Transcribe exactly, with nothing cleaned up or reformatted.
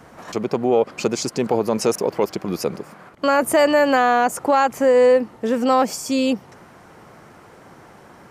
Żeby to było przede wszystkim pochodzące od polskich producentów. Na cenę, na skład żywności.